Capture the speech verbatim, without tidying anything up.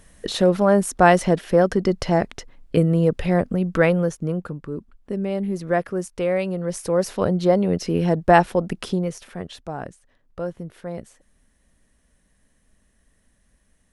Chauvelin's spies had failed to detect, in the apparently brainless nincompoop, the man whose reckless daring and resourceful ingenuity had baffled the keenest French spies, both in France